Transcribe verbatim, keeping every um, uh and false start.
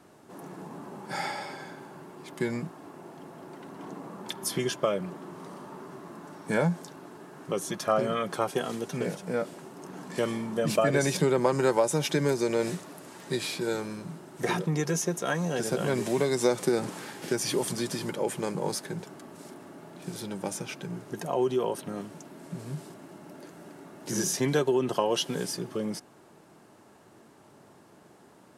Ich bin... Zwiegespalten. Ja? Was Italien ja. und Kaffee anbetrifft. Ja, ja. Wir haben, wir haben ich bin ja nicht nur der Mann mit der Wasserstimme, sondern ich... Ähm, Wer hat denn dir das jetzt eingeredet? Das hat mir ein Bruder gesagt, der, der sich offensichtlich mit Aufnahmen auskennt. Hier ist so eine Wasserstimme. Mit Audioaufnahmen. Mhm. Dieses Hintergrundrauschen ist übrigens